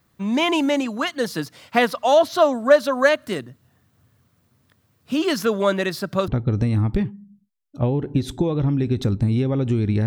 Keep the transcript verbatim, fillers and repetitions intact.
many, many witnesses, has also resurrected. He is the one that is supposed to कर दें यहाँ पे, और इसको अगर हम लेके चलते हैं, ये वाला जो एरिया